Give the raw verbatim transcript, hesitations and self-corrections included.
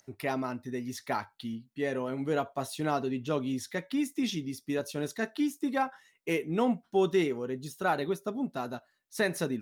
che è amante degli scacchi. Piero è un vero appassionato di giochi scacchistici, di ispirazione scacchistica, e non potevo registrare questa puntata senza di lui.